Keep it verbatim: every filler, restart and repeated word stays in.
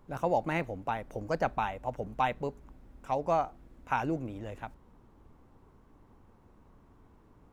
แล้วเขาบอกไม่ให้ผมไปผมก็จะไปพอผมไปปุ๊บเขาก็พาลูกหนีเลยครับ